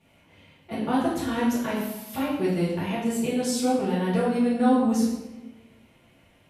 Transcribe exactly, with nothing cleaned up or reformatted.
And other times I fight with it. I have this inner struggle and I don't even know who's